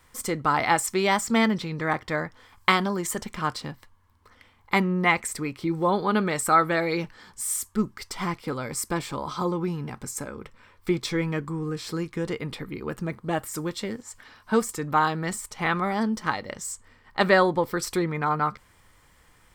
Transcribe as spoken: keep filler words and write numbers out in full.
hosted by S V S Managing Director Annalisa Tkachev. And next week, you won't want to miss our very spooktacular special Halloween episode, featuring a ghoulishly good interview with Macbeth's Witches, hosted by Miss Tamara and Titus, available for streaming on October.